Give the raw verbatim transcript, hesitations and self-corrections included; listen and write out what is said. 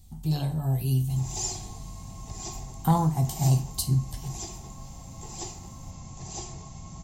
blur even on a cake to